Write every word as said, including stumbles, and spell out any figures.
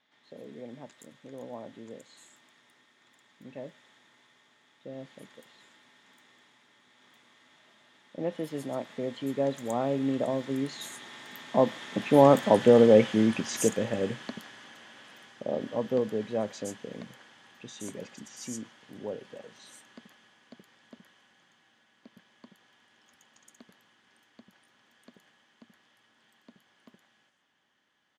So you're going to have to, you're going to want to do this. Okay? Just like this. And if this is not clear to you guys why you need all these, I'll, if you want, I'll build it right here. You can skip ahead. Um, I'll build the exact same thing, just so you guys can see what it does.